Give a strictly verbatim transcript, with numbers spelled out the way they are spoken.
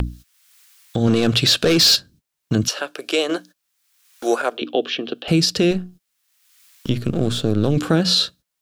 on the empty space, and then tap again. We'll have the option to paste here. You can also long press